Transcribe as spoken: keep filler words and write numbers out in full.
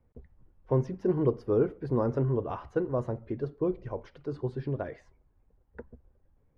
Von siebzehnhundertzwölf bis neunzehnhundertachtzehn war Sankt Petersburg die Hauptstadt des Russischen Reichs.